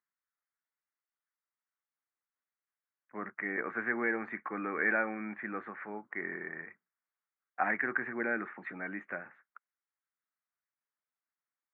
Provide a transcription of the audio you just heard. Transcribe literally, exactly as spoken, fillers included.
Porque, o sea, ese güey era un psicólogo, era un filósofo que... Ay, creo que ese güey era de los funcionalistas.